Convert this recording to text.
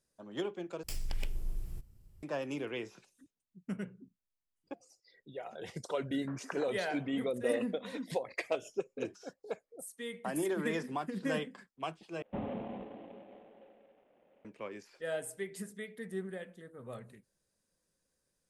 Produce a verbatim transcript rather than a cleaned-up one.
I'm a European correspondent. I think I need a raise. Yeah, it's called being still, on, yeah. still being on the podcast. Speak. I need a raise, much like much like employees. Yeah, speak to speak to Jim Ratcliffe about it.